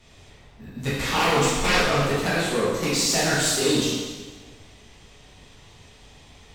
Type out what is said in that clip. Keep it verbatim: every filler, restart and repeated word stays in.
the college part of the tennis world takes center stage